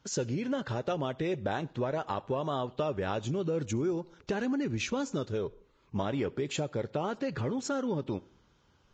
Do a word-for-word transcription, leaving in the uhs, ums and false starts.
સગીરના ખાતા માટે બેંક દ્વારા આપવામાં આવતા વ્યાજનો દર જોયો ત્યારે મને વિશ્વાસ ન થયો. મારી અપેક્ષા કરતાં તે ઘણું સારું હતું.